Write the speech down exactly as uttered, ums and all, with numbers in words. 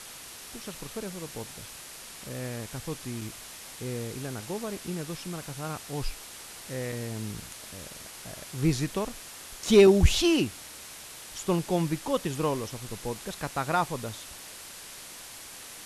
που σας προσφέρει αυτό το podcast. Ε, καθότι ε, η Λένα Γκόβαρη είναι εδώ σήμερα καθαρά ως ε, ε, ε, visitor και ουχή στον κομβικό της ρόλο σε αυτό το podcast, καταγράφοντας